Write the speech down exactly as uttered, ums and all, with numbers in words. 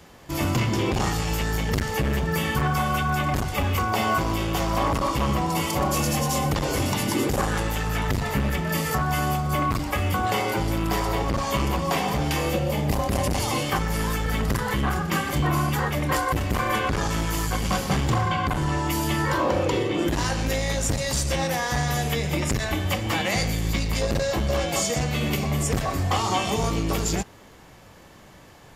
Aha, fontos